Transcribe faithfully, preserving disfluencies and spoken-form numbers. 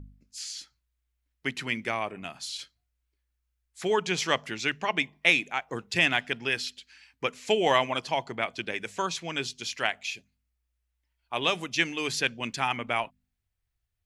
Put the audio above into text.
between God and us. Four disruptors. There are probably eight or ten I could list, but four I want to talk about today. The first one is distraction. I love what Jim Lewis said one time about